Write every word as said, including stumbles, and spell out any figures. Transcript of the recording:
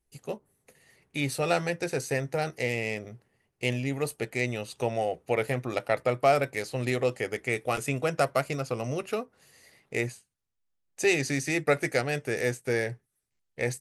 México, y solamente se centran en, en libros pequeños, como por ejemplo La Carta al Padre, que es un libro que de que cuan- cincuenta páginas o lo mucho. Es, sí, sí, sí, prácticamente. Este,